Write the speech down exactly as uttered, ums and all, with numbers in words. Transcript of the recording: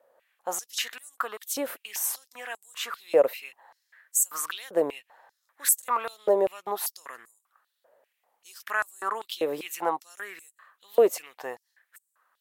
запечатлен коллектив из сотни рабочих верфи со взглядами, устремленными в одну сторону. Их правые руки в едином порыве вытянуты